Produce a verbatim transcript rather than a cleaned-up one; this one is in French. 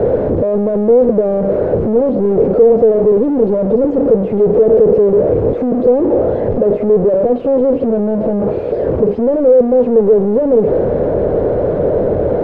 Euh, ma mère, ben, moi j'ai commencé à avoir des rides, mais j'ai l'impression que comme tu les vois peut-être tout le temps, bah tu les vois pas changer finalement. Enfin, au final, ouais, moi je me vois bien, mais